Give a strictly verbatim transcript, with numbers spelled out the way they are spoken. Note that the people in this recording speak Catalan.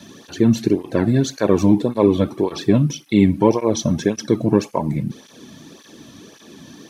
obligacions tributàries que resulten de les actuacions i imposa les sancions que corresponguin.